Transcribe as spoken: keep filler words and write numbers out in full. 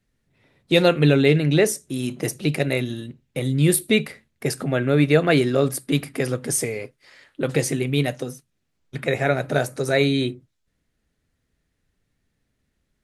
Yo no, me lo leí en inglés y te explican el, el Newspeak, que es como el nuevo idioma, y el Old Speak, que es lo que se, lo que se elimina, entonces, el que dejaron atrás. Entonces ahí